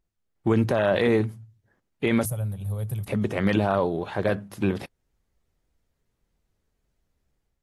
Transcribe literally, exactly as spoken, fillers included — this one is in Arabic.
وانت ايه ايه مثلا الهوايات اللي بتحب تعملها وحاجات اللي